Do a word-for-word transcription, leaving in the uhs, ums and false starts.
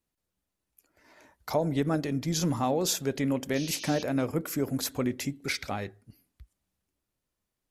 Kaum jemand in diesem Haus wird die Notwendigkeit einer Rückführungspolitik bestreiten.